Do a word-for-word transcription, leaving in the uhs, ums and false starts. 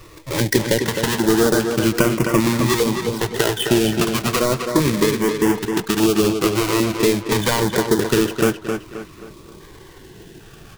anche perché di vedere così tante famiglie associarsi in un abbraccio in questo periodo ovviamente esausta quello che rispetto